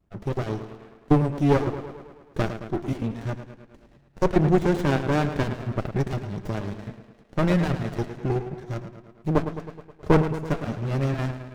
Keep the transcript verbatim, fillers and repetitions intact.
ที่เราจุงเกี่ยวกับตัวเองครับถ้าเป็นผู้เชี่ยวชาญด้านการบำบัดด้วยการหายใจเขาแนะนำหายใจลึกๆนะครับที่บอกคนสมัยนี้เนี่ยนะ